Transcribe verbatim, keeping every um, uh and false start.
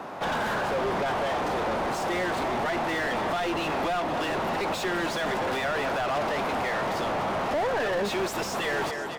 So we've got that. The stairs will be right there, inviting, well-lit, pictures, everything. We already have that all taken care of. So good. Choose the stairs.